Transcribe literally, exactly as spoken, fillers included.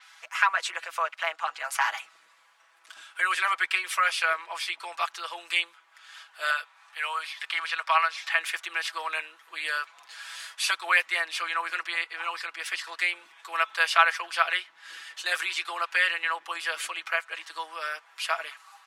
how much are you looking forward to playing Ponty on Saturday? You know, it's another big game for us. Um, obviously, going back to the home game. Uh, you know, the game was in a balance ten, fifteen minutes ago, and then we uh, stuck away at the end. So, you know, we're going to be, you know, it's going to be a physical game going up to Saturday Show Saturday. It's never easy going up there, and, you know, boys are fully prepped, ready to go uh, Saturday.